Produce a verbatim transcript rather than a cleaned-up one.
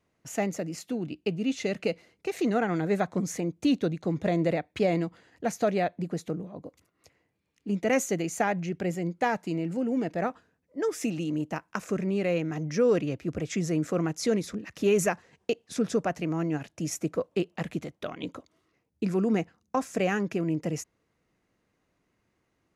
senza di studi e di ricerche che finora non aveva consentito di comprendere appieno la storia di questo luogo. L'interesse dei saggi presentati nel volume, però, non si limita a fornire maggiori e più precise informazioni sulla Chiesa e sul suo patrimonio artistico e architettonico. Il volume offre anche un interessante